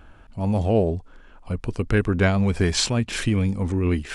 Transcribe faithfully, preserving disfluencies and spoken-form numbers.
On the whole, I put the paper down with a slight feeling of relief.